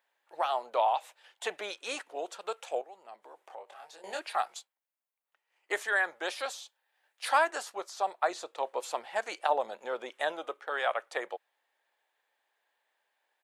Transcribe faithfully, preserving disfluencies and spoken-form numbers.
round off, to be equal to the total number of protons and neutrons. If you're ambitious, try this with some isotope of some heavy element near the end of the periodic table.